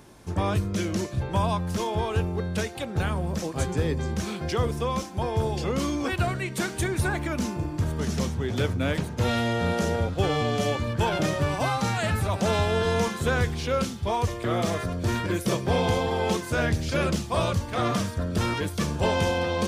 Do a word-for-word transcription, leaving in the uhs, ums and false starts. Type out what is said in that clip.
I knew Mark thought it would take an hour or two. I did. Joe thought more. True. It only took two seconds because we live next door. Oh, oh, oh, it's the Horn Section Podcast. It's the Horn Section Podcast. It's the Horn